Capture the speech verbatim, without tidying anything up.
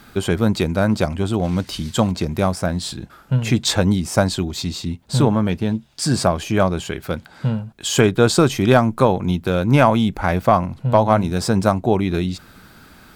水分简单讲就是我们体重减掉三十、嗯、去乘以三十五 C C 是我们每天至少需要的水分、嗯、水的摄取量够，你的尿液排放包括你的肾脏过滤的一